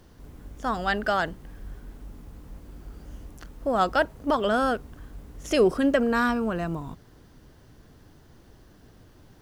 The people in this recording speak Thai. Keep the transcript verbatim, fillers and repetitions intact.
สองวันก่อนผัวก็บอกเลิกสิวขึ้นเต็มหน้าไปหมดเลยหมอ